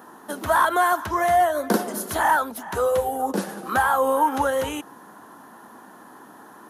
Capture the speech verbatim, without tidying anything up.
Goodbye, my friend, it's time to go my own way.